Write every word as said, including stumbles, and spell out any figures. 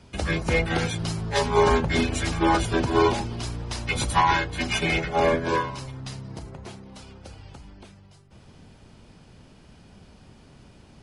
Thinkers and human beings across the globe. It's time to change our world.